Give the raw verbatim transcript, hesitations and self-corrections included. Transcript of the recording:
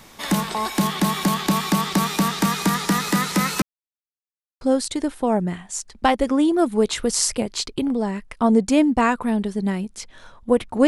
Close to the foremast, by the gleam of which was sketched in black on the dim background of the night, what